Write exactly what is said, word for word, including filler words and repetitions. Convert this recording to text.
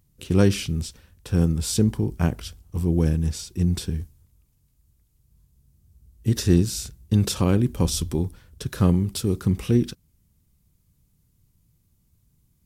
Calculations turn the simple act of awareness into. It is entirely possible to come to a complete